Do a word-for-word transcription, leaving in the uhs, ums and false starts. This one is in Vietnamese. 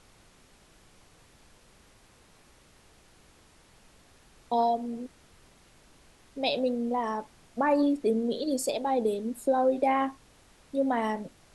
Ờm, Mẹ mình là bay đến Mỹ thì sẽ bay đến Florida, nhưng mà